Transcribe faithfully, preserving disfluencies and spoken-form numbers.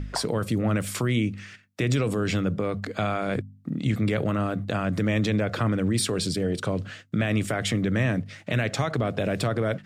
So, or if you want a free digital version of the book, uh, you can get one on uh, demand gen dot com in the resources area. It's called Manufacturing Demand. And I talk about that. I talk about